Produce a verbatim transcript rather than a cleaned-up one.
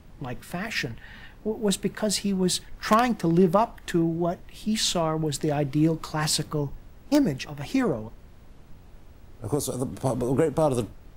like fashion was because he was trying to live up to what he saw was the ideal classical image of a hero. Of course, the, a great part of the